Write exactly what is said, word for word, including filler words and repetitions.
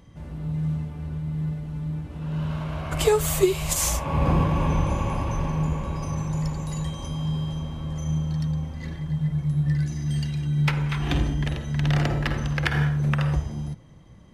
O que eu fiz?